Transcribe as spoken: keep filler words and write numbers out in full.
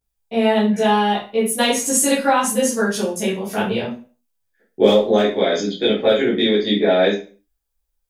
And uh, it's nice to sit across this virtual table from you. Well, likewise, it's been a pleasure to be with you guys.